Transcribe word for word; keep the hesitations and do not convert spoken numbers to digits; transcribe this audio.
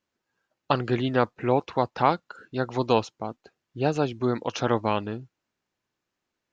Angelina plotła tak, jak wodospad, ja zaś byłem oczarowany.